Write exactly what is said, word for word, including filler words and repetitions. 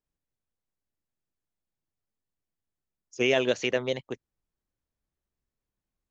Sí, algo así también escuché.